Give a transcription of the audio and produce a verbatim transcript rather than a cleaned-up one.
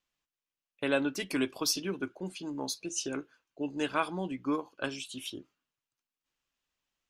Elle a noté que les procédures de confinement spécial contenaient rarement du gore injustifié.